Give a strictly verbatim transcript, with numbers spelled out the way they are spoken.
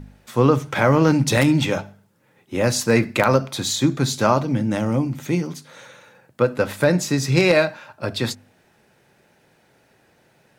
full of peril and danger. Yes, they've galloped to superstardom in their own fields, but the fences here are just